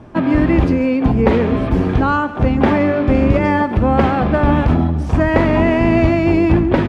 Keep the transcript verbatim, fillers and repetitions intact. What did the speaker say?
Beauty dream years, nothing will be ever the same.